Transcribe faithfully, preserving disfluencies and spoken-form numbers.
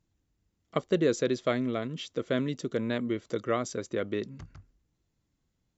after their satisfying lunch the family took a nap with the grass as their bed